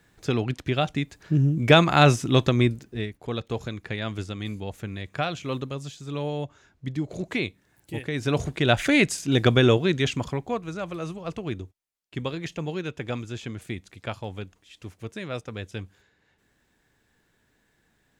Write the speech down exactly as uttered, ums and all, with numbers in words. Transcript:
רוצה להוריד פיראטית, mm-hmm. גם אז לא תמיד uh, כל התוכן קיים וזמין באופן uh, קל, שלא לדבר על זה שזה לא בדיוק חוקי. כן. אוקיי? זה לא חוקי להפיץ, לגבי להוריד, יש מחלוקות וזה, אבל עזבו, אל תורידו. כי ברגע שאתה מוריד, אתה גם זה שמפיץ, כי ככה עובד שיתוף קבצים, ואז אתה בעצם